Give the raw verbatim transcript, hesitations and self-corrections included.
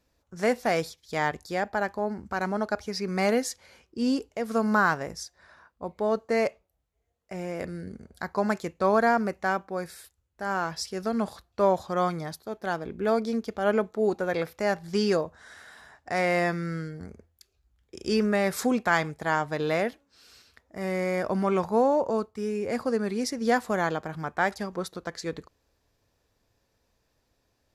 δεν θα έχει διάρκεια παρά μόνο κάποιες ημέρες ή εβδομάδες. Οπότε, ε, ακόμα και τώρα, μετά από επτά, σχεδόν οκτώ χρόνια στο travel blogging και παρόλο που τα τελευταία δύο ε, είμαι full-time traveler, ε, ομολογώ ότι έχω δημιουργήσει διάφορα άλλα πραγματάκια όπως το ταξιδιωτικό